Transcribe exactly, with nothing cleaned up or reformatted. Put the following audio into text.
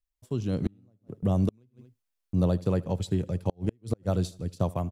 You know what I mean? Like, randomly, and they like to like obviously like Holgate was like at his like Southampton